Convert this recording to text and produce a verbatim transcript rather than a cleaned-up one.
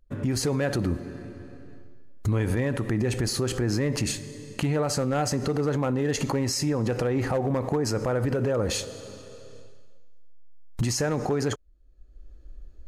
E o seu método? No evento, pedi às pessoas presentes que relacionassem todas as maneiras que conheciam de atrair alguma coisa para a vida delas. Disseram coisas